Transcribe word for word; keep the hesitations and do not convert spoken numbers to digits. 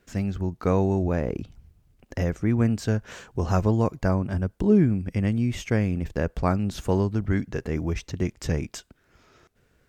things will go away. Every winter will have a lockdown and a bloom in a new strain if their plans follow the route that they wish to dictate.